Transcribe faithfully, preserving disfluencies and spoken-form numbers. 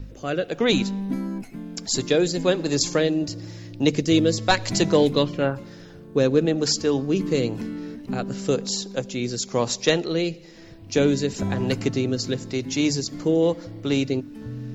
Pilate agreed. So Joseph went with his friend Nicodemus back to Golgotha, where women were still weeping at the foot of Jesus' cross. Gently, Joseph and Nicodemus lifted Jesus' poor, bleeding